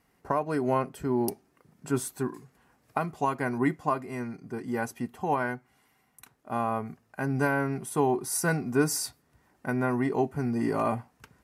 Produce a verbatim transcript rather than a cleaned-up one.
probably want to just to unplug and replug in the E S P toy, um, and then so send this and then reopen the uh,